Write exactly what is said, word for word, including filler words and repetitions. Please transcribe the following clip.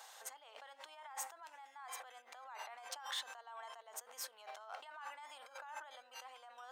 झाले, परंतु या रास्त मागण्यांना आजपर्यंत वाटाण्याच्या अक्षता लावण्यात आल्याचं दिसून येतं. या मागण्या दीर्घकाळ प्रलंबित राहिल्यामुळे